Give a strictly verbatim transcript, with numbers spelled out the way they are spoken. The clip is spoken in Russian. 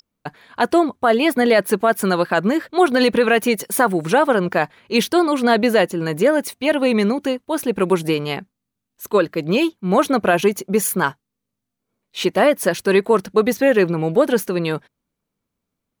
О том, полезно ли отсыпаться на выходных, можно ли превратить сову в жаворонка и что нужно обязательно делать в первые минуты после пробуждения. Сколько дней можно прожить без сна? Считается, что рекорд по беспрерывному бодрствованию